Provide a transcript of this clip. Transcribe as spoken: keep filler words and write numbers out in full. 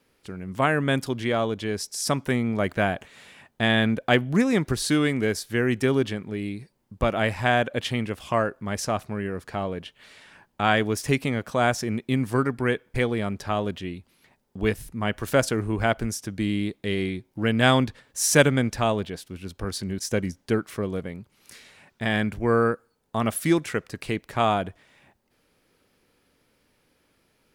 or an environmental geologist, something like that. And I really am pursuing this very diligently, but I had a change of heart my sophomore year of college. I was taking a class in invertebrate paleontology with my professor, who happens to be a renowned sedimentologist, which is a person who studies dirt for a living. And we're on a field trip to Cape Cod.